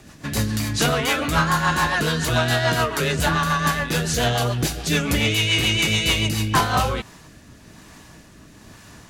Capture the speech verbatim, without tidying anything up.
So you might as well resign yourself to me. Oh,